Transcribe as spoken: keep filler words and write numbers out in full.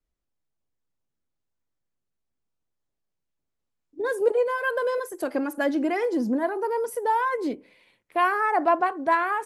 As meninas eram da mesma cidade, só que é uma cidade grande, os meninos eram da mesma cidade. Cara, babadaço.